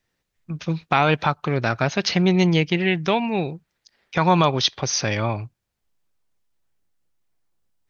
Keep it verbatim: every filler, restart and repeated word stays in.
뭐 마을 밖으로 나가서 재밌는 얘기를 너무 경험하고 싶었어요.